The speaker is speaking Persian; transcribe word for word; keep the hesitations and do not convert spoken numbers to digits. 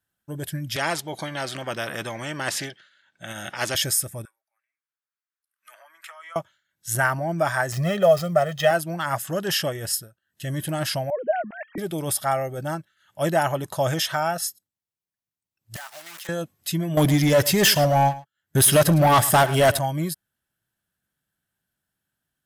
رو بتونید جذب بکنید از اونها و در ادامه مسیر ازش استفاده بکنید. نهم اینکه آیا زمان و هزینه لازم برای جذب اون افراد شایسته که میتونن شما رو در مسیر درست قرار بدن آیا در حال کاهش هست؟ دهم اینکه تیم مدیریتی شما به صورت موفقیت آمیز